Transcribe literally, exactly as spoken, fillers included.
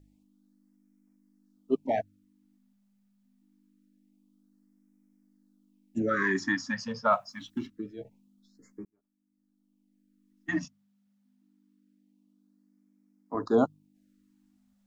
Ouais, ouais, c'est c'est- c'est ça, c'est ce que je peux dire. C'est ce que je peux dire. Ok.